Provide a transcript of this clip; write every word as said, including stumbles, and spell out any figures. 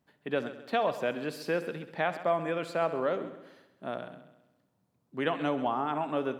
It doesn't tell us that. It just says that he passed by on the other side of the road. Uh, we don't know why. I don't know that